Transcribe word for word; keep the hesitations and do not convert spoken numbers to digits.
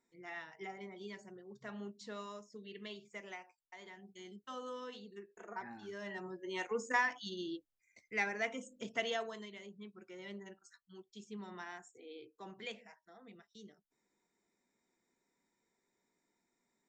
la, la adrenalina, o sea, me gusta mucho subirme y ser la que está delante del todo, ir rápido ah. en la montaña rusa, y la verdad que estaría bueno ir a Disney porque deben tener cosas muchísimo más eh, complejas, ¿no? Me imagino.